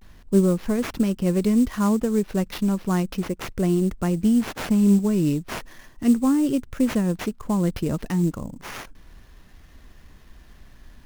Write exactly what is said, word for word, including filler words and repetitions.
We will first make evident how the reflection of light is explained by these same waves, and why it preserves equality of angles.